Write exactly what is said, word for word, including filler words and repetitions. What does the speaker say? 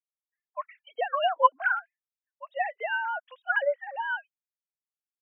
Porque si ya no éramos más, o sea, ya tú sales al aire.